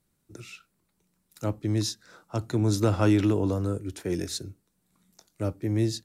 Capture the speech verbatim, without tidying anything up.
Rabbimiz hakkımızda hayırlı olanı lütfeylesin. Rabbimiz